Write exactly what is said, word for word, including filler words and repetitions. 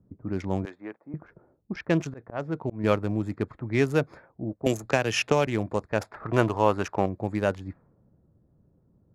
leituras longas de artigos, Os Cantos da Casa, com o melhor da música portuguesa, o Convocar a História, um podcast de Fernando Rosas com convidados diferentes.